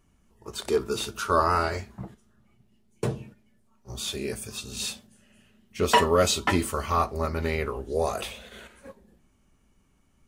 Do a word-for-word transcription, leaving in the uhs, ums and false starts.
Let's give this a try. We'll see if this is just a recipe for hot lemonade or what.